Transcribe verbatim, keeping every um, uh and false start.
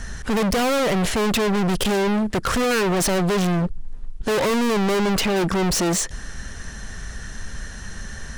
For the duller and fainter we became, the clearer was our vision, though only in momentary glimpses.